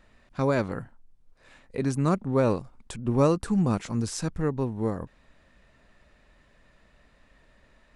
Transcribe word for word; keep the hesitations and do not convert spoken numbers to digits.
However, it is not well to dwell too much on the separable verb.